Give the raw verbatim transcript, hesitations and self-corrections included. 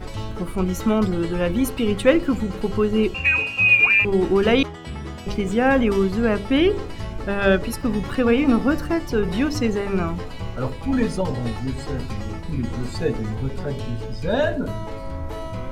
Approfondissement de, de la vie spirituelle que vous proposez aux, aux laïcs ecclésiales et aux E A P, euh, puisque vous prévoyez une retraite diocésaine. Alors tous les ans dans le diocèse, tous les diocèses, il y a une retraite diocésaine.